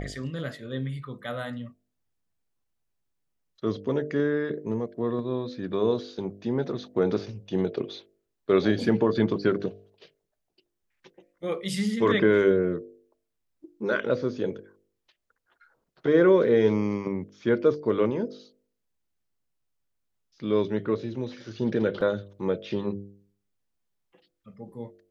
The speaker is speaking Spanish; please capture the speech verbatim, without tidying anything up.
que se hunde la Ciudad de México cada año? Se supone que, no me acuerdo si dos centímetros o cuarenta centímetros. Pero sí, cien por ciento cierto. Oh, y sí se siente. Porque nada, no se siente. Pero en ciertas colonias, los microsismos sí se sienten acá, machín. ¿A poco?